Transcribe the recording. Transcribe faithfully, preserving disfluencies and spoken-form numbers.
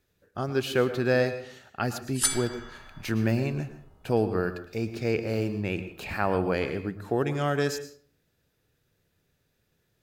On the show today, I speak with Jermaine Tolbert, aka Nate Calloway, a recording artist